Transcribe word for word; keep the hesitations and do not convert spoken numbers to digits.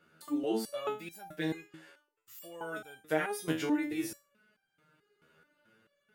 schools. Uh, these have been, for the vast majority of these